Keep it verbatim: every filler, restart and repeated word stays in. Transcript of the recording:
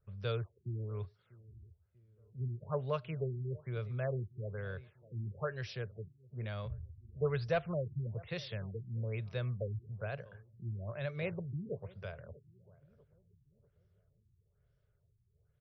of those two, how lucky they were to have met each other in the partnership that, you know, there was definitely a competition that made them both better, you know, and it made the Beatles better.